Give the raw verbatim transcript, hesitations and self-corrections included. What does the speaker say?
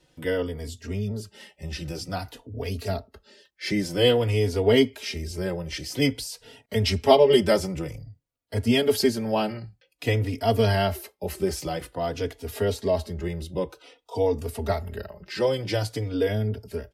girl in his dreams, and she does not wake up. She's there when he is awake, she's there when she sleeps, and she probably doesn't dream. At the end of season one came the other half of this life project, the first Lost in Dreams book called The Forgotten Girl. Joy and Justin learned the